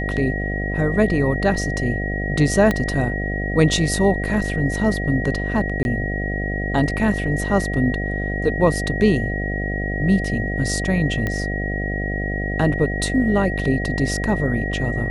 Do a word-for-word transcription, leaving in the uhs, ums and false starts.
her ready audacity deserted her when she saw Catherine's husband that had been, and Catherine's husband that was to be, meeting as strangers, and but too likely to discover each other.